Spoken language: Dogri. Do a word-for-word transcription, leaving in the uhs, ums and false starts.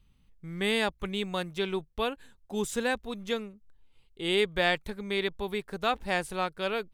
में अपनी मंजल उप्पर कुसलै पुज्जङ? एह् बैठक मेरे भविक्ख दा फैसला करग।